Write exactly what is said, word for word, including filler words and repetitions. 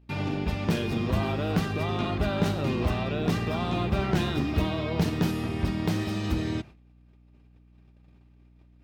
There's a lot of bother, a lot of bother involved.